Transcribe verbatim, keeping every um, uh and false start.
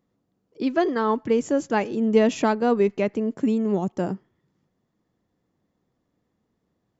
even now places like India struggle with getting clean water